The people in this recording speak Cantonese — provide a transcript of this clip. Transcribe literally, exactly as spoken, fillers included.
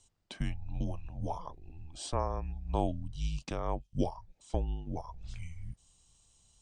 屯門橫山路依家橫風橫雨